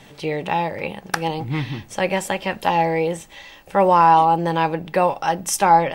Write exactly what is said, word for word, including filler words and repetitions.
Dear Diary at the beginning. So I guess I kept diaries for a while, and then I would go, I'd start